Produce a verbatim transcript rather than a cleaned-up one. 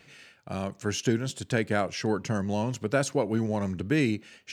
uh, for students to take out short-term loans, but that's what we want them to be.